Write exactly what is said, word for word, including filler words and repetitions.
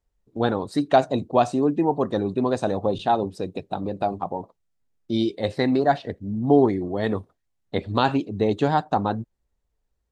Bueno, sí, cas- el cuasi último, porque el último que salió fue Shadows, el que está ambientado en Japón. Y ese Mirage es muy bueno. Es más, di- de hecho, es hasta más.